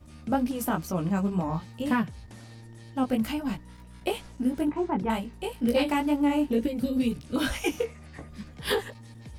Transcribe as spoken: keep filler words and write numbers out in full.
บางทีสับสนค่ะคุณหมอเอ๊ะเราเป็นไข้หวัดเอ๊ะหรือเป็นไข้หวัดใหญ่เอ๊ะหรืออาการยังไงหรือเป็นโควิด